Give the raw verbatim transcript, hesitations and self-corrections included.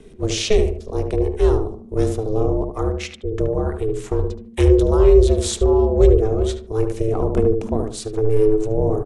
was shaped like an L with a low arched door in front and lines of small windows like the open ports of a man of war.